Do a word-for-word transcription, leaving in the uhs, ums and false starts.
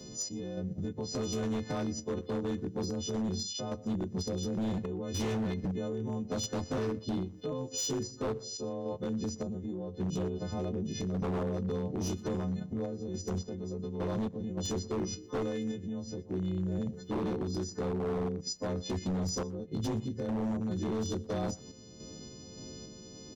Wyposażenie hali sportowej, wyposażenie szatni, wyposażenie łazienek, biały montaż, kafelki. To wszystko, co będzie stanowiło o tym, że ta hala będzie się nadawała do użytkowania. Bardzo jestem z tego zadowolony, ponieważ jest to już kolejny wniosek unijny, który uzyskał wsparcie finansowe i dzięki temu mam nadzieję, że ta